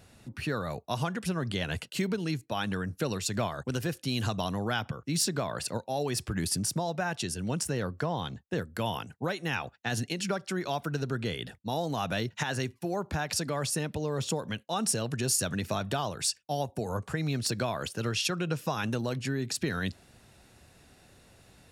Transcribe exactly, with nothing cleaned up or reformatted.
Puro, a one hundred percent organic Cuban leaf binder and filler cigar with a fifteen Habano wrapper. These cigars are always produced in small batches, and once they are gone, they're gone. Right now, as an introductory offer to the Brigade, Malin Labe has a four-pack cigar sampler assortment on sale for just seventy-five dollars. All four are premium cigars that are sure to define the luxury experience